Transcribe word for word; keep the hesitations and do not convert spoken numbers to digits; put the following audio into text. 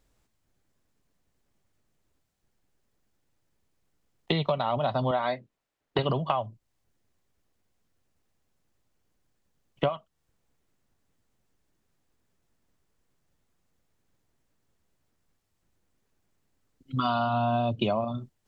Thế thì con nào mới là samurai? Thế có đúng không? Chốt. Nhưng mà kiểu